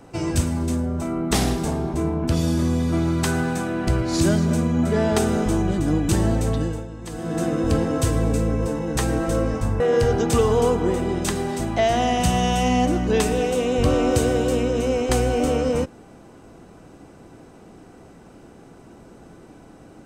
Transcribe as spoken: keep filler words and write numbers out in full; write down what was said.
Sundown in the winter, the glory and the